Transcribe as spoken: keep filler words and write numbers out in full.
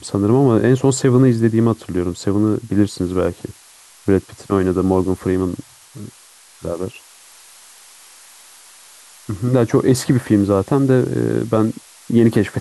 sanırım ama en son Seven'ı izlediğimi hatırlıyorum. Seven'ı bilirsiniz belki. Brad Pitt'in oynadığı Morgan Freeman beraber. Hı hı. Ya çok eski bir film zaten de e, ben yeni keşfettim.